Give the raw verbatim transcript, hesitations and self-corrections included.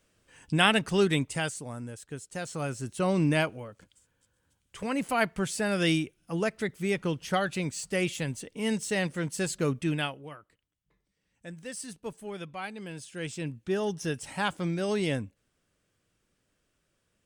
not including Tesla in this, because Tesla has its own network. twenty-five percent of the electric vehicle charging stations in San Francisco do not work. And this is before the Biden administration builds its half a million